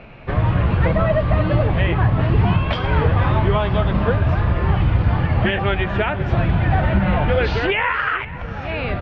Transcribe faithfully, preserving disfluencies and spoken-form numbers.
Hey, you want to go to Fritz? You guys want to do shots? Shots!